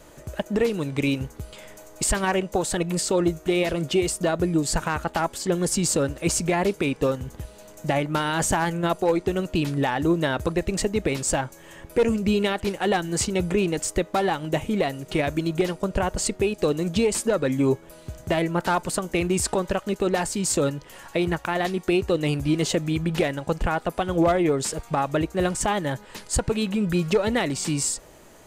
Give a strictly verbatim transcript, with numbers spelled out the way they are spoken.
at Draymond Green. Isa nga rin po sa naging solid player ng G S W sa kakatapos lang na season ay si Gary Payton, dahil maaasahan nga po ito ng team lalo na pagdating sa depensa. Pero hindi natin alam na sina Green at Steph pala ang dahilan kaya binigyan ng kontrata si Payton ng G S W, dahil matapos ang ten days contract nito last season ay nakala ni Payton na hindi na siya bibigyan ng kontrata pa ng Warriors at babalik na lang sana sa pagiging video analysis.